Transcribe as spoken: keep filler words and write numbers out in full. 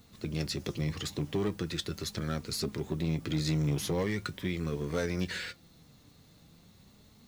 От Агенция Пътна инфраструктура пътищата в страната са проходими при зимни условия, като има въведени